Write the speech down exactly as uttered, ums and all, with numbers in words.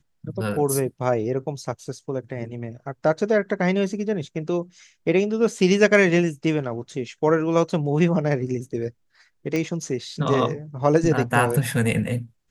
এটা তো করবে ভাই, এরকম সাকসেসফুল একটা অ্যানিমে। আর তার সাথে একটা কাহিনী হয়েছে কি জানিস, কিন্তু এটা কিন্তু তো সিরিজ আকারে রিলিজ দিবে না বুঝছিস, পরের গুলো হচ্ছে মুভি বানায় রিলিজ দিবে। এটাই শুনছিস ও, যে হলে যে না দেখতে তা হবে। তো শুনি নাই।